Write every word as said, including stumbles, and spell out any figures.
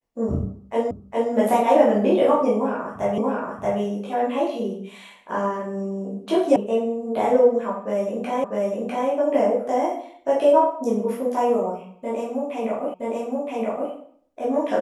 Ừm, anh anh mình sang đấy và mình biết được góc nhìn của họ, tại vì của họ tại vì theo em thấy thì, ờ, trước giờ em đã luôn học về những cái về những cái vấn đề quốc tế với cái góc nhìn của phương Tây rồi, nên em muốn thay đổi nên em muốn thay đổi, em muốn thử